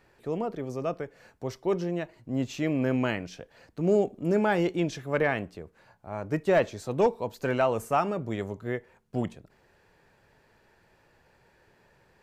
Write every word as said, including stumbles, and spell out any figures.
кілометрів і задати пошкодження нічим не менше. Тому немає інших варіантів. Дитячий садок обстріляли саме бойовики Путіна.